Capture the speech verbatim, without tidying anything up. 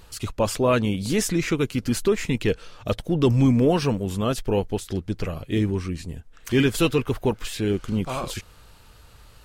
посланий. Есть ли еще какие-то источники, откуда мы можем узнать про апостола Петра и его жизни? Или все только в корпусе книг? А...